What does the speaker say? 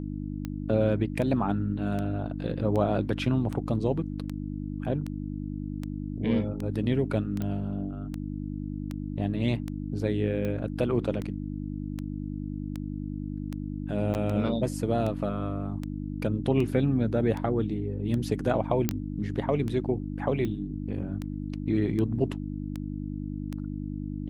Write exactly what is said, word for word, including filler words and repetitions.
آه بيتكلم عن آه هو الباتشينو المفروض كان ظابط حلو، مم. ودينيرو كان آه يعني ايه زي آه، قتال قتلة كده. آه تمام. بس بقى ف كان طول الفيلم ده بيحاول ي- يمسك ده، او حاول مش بيحاول يمسكه، بيحاول ي- ي- يضبطه.